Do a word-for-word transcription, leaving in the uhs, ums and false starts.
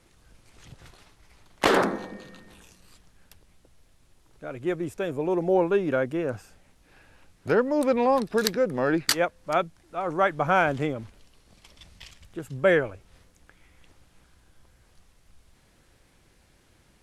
Got to give these things a little more lead, I guess. They're moving along pretty good, Marty. Yep, I, I was right behind him, just barely.